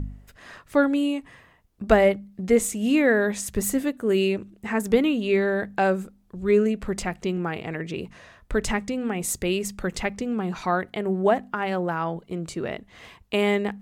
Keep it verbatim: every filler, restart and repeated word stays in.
for me. But this year specifically has been a year of really protecting my energy, protecting my space, protecting my heart and what I allow into it. And